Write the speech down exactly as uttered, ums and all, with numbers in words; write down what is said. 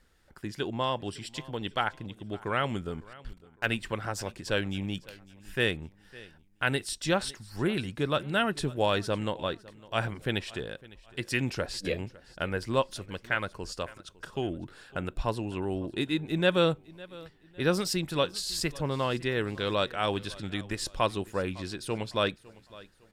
these little marbles. You stick them on your back and you can walk around with them, and each one has like its own unique thing, and it's just really good. Like narrative wise, I'm not like I haven't finished it. It's interesting, yeah. and there's lots of mechanical stuff that's cool, and the puzzles are all. It it, it never. It doesn't seem to like sit on an idea and go like, oh, we're just going to do this puzzle for ages. It's almost like